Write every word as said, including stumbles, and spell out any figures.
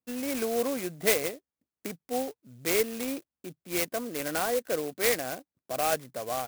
बेल्लिलूरु युद्धे टिप्पु बेल्ली इत्येतं निर्णायकरूपेण पराजितवान्।